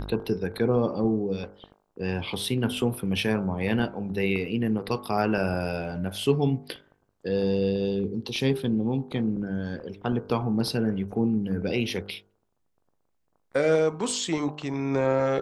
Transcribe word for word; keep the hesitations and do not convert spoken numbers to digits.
كبت الذاكرة، أو آه، حاسين نفسهم في مشاعر معينة أو مضيقين النطاق على نفسهم. آه، أنت شايف إن ممكن آه، الحل بتاعهم مثلا يكون بأي شكل؟ آه، بص، يمكن